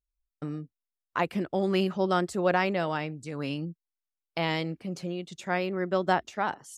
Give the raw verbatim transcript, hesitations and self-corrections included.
Um, I can only hold on to what I know I'm doing and continue to try and rebuild that trust.